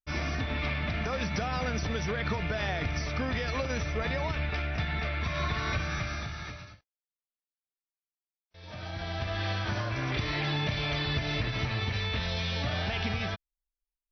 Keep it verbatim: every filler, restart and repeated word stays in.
Those darlings from his record bag. Screw Get Loose, Radio one.